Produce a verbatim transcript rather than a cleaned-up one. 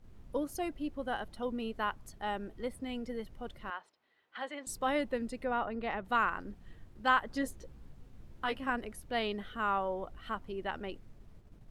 Also, people that have told me that um, listening to this podcast has inspired them to go out and get a van. That just, I can't explain how happy that makes